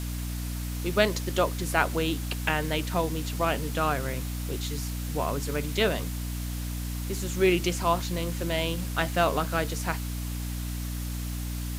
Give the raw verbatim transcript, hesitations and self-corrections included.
We went to the doctors that week and they told me to write in a diary, which is what I was already doing. This was really disheartening for me. I felt like I just had